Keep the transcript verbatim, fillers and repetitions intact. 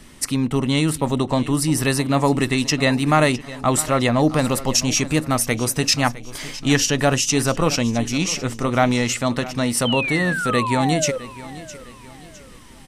W turnieju z powodu kontuzji zrezygnował Brytyjczyk Andy Murray. Australian Open rozpocznie się piętnastego stycznia. I jeszcze garść zaproszeń na dziś w programie świątecznej soboty w regionie.